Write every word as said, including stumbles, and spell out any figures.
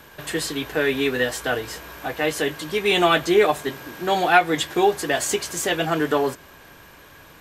electricity per year with our studies. Okay, so to give you an idea, off the normal average pool, it's about six to seven hundred dollars.